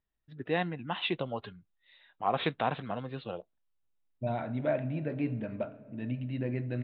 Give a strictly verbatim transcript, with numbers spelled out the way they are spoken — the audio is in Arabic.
بتعمل محشي طماطم. معرفش انت عارف المعلومه دي ولا لا؟ لا دي بقى جديدة جدا بقى، ده دي جديدة جدا